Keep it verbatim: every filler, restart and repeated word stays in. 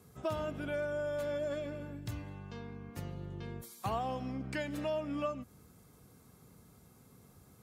Padre, aunque no lo